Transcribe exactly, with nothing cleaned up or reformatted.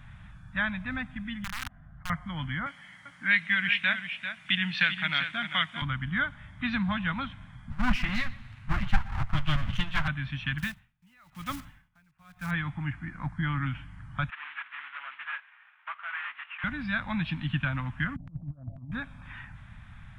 Yani demek ki bilgiler farklı oluyor ve görüşler, görüşler bilimsel, bilimsel kanaatler farklı olabiliyor. Bizim hocamız bu şeyi, bu iki okuduğum ikinci hadisi şerifi niye okudum? Hani Fatiha'yı okumuş, okuyoruz, hatim indirdiğimiz zaman bir de Bakara'ya geçiyoruz ya, onun için iki tane okuyorum.